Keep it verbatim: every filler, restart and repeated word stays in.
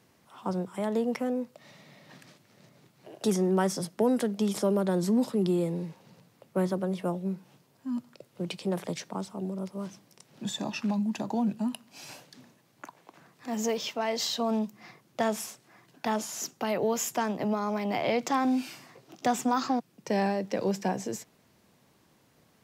Hasen Eier legen können. Die sind meistens bunt und die soll man dann suchen gehen. Ich weiß aber nicht warum. Ja. Damit die Kinder vielleicht Spaß haben oder sowas. Das ist ja auch schon mal ein guter Grund, ne? Also ich weiß schon, dass, dass bei Ostern immer meine Eltern das machen. Der, der Osterhase ist